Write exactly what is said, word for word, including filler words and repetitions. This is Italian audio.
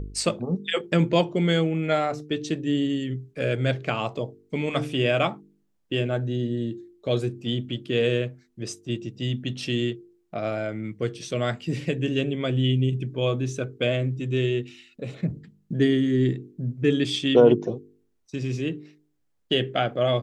So- Mhm. è è un po' come una specie di eh, mercato, come una fiera piena di cose tipiche, vestiti tipici, ehm, poi ci sono anche degli animalini, tipo dei serpenti, dei- dei- delle scimmie. Certo. Sì, sì, sì, che eh, però